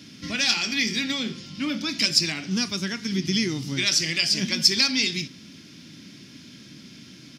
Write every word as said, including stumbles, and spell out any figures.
Pará, Andrés, no, no me puedes cancelar. No, para sacarte el vitiligo fue. Gracias, gracias. Cancelame el vitiligo.